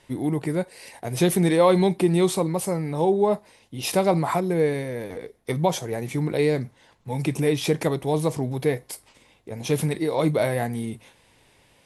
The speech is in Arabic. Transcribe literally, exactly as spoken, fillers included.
بيقولوا كده. انا شايف ان الاي اي ممكن يوصل مثلا ان هو يشتغل محل آه، البشر، يعني في يوم من الايام ممكن تلاقي الشركه بتوظف روبوتات. يعني شايف ان الاي اي بقى يعني